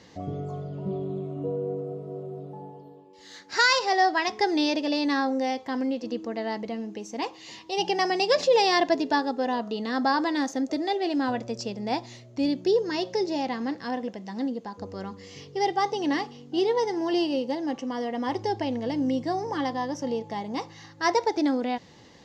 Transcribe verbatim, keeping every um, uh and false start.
Hi hello வணக்கம் நேயர்களே, நான் உங்கள் கம்யூனிட்டி ரிப்போர்ட்டர் அபிராமி பேசுகிறேன். இன்றைக்கி நம்ம நிகழ்ச்சியில் யாரை பற்றி பார்க்க போகிறோம் அப்படின்னா, பாபநாசம் திருநெல்வேலி மாவட்டத்தை சேர்ந்த திரு பி மைக்கேல் ஜெயராமன் அவர்களை பற்றி தாங்க நீங்கள் பார்க்க போகிறோம். இவர் பார்த்திங்கன்னா இருபது மூலிகைகள் மற்றும் அதோட மருத்துவ பயன்களை மிகவும் அழகாக சொல்லியிருக்காருங்க. அதை பற்றின உரை